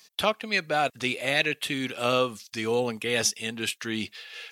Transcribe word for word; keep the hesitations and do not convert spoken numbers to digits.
Talk to me about the attitude of the oil and gas industry